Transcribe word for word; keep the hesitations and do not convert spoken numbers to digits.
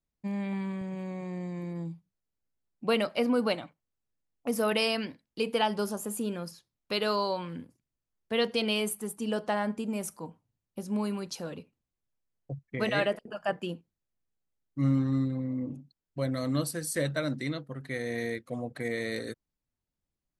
Mm, bueno, es muy bueno. Es sobre mm, literal dos asesinos, pero, mm, pero tiene este estilo tarantinesco. Es muy, muy chévere. Bueno, ahora Ok. te toca a ti. Mm, bueno, no sé si es Tarantino porque como que